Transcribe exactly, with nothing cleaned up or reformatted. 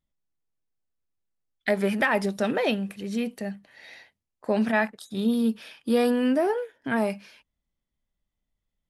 É verdade, eu também, acredita? Comprar aqui e ainda. É.